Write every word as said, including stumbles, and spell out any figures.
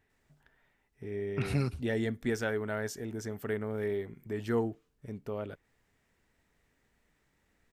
Eh, y ahí empieza de una vez el desenfreno de, de Joe en toda la...